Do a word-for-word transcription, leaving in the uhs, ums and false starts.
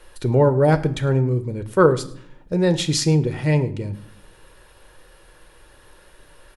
a more rapid turning movement at first, and then she seemed to hang again.